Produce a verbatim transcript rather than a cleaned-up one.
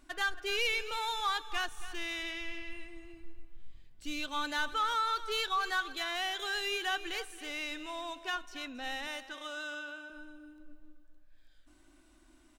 d'un timon à casser. Tire en avant, tire en arrière, il a blessé mon quartier maître.